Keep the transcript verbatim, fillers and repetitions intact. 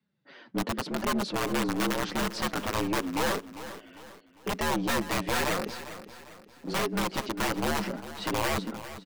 Но ты посмотри на свою музыку, вы нашли отца, который ее пел, и ты ей доверилась. Заебите тебя в мужа, серьезно.